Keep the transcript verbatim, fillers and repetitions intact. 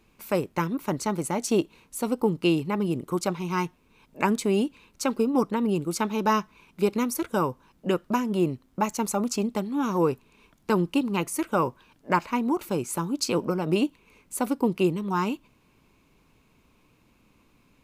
phẩy tám phần trăm về giá trị so với cùng kỳ năm hai nghìn không trăm hai mươi hai. Đáng chú ý, trong quý một năm hai nghìn không trăm hai mươi ba, Việt Nam xuất khẩu được ba nghìn ba trăm sáu mươi chín tấn hoa hồi, tổng kim ngạch xuất khẩu đạt hai mươi mốt phẩy sáu triệu đô la Mỹ so với cùng kỳ năm ngoái